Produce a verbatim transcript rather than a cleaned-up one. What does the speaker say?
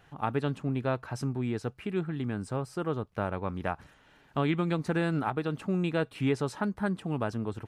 아베 전 총리가 가슴 부위에서 피를 흘리면서 쓰러졌다라고 합니다. 어, 일본 경찰은 아베 전 총리가 뒤에서 산탄총을 맞은 것으로